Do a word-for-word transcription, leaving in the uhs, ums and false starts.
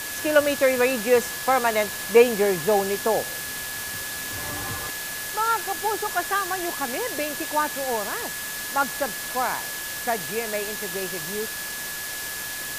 kilometer radius permanent danger zone ito. Mga kapuso, kasama nyo kami twenty-four oras. Mag-subscribe sa G M A Integrated News